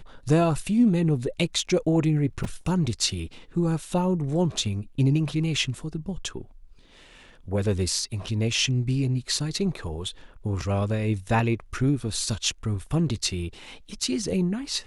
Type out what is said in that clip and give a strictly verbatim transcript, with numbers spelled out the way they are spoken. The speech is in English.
there are few men of extraordinary profundity who are found wanting in an inclination for the bottle. Whether this inclination be an exciting cause, or rather a valid proof of such profundity, it is a nice